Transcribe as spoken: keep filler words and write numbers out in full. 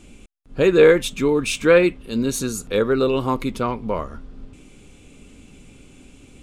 Hey there, it's George Strait, and this is Every Little Honky Tonk Bar.